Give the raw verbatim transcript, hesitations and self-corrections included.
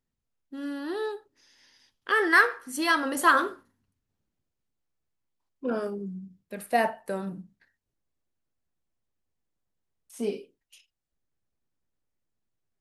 Mm. Anna si chiama, mi sa? Mm, perfetto. Sì.